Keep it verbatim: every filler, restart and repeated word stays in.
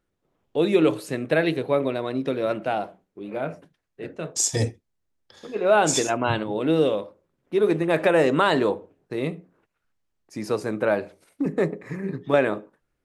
Odio los centrales que juegan con la manito levantada. ¿Ubicás? ¿Esto? Sí, No me levante la mano, boludo. Quiero que tengas cara de malo, ¿sí? Si sos central. Bueno.